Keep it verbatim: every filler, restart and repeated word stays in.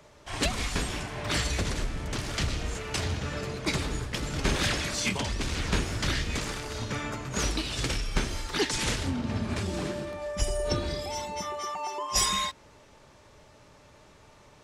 气爆！